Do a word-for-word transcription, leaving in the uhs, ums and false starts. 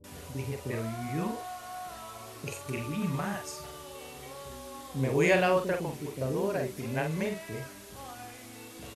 Dije, pero yo escribí más. Me voy a la otra computadora y finalmente